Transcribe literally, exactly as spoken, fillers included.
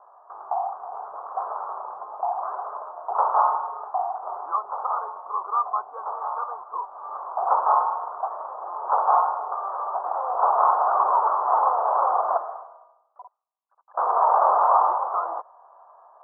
Lanciare il programma di annientamento.